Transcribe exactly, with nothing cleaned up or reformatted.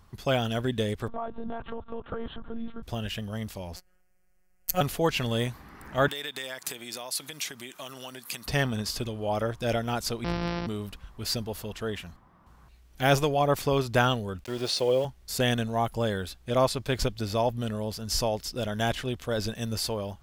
Play on every day provides a natural filtration for these replenishing rainfalls. Unfortunately, our day-to-day activities also contribute unwanted contaminants to the water that are not so easily removed with simple filtration. As the water flows downward through the soil, sand, and rock layers, it also picks up dissolved minerals and salts that are naturally present in the soil